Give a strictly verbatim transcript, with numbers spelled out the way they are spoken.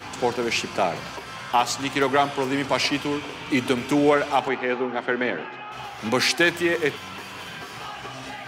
sporteve shqiptare. Asnjë kilogram prodhimi pashitur i dëmtuar apo i hedhur nga fermerët. Mbështetje e